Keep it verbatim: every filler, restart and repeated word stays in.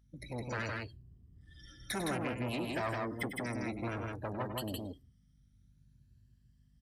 Thiên Mai, thứ mà được nghĩ đạo chục ngàn Việt Nam tàu Hoa Kỳ.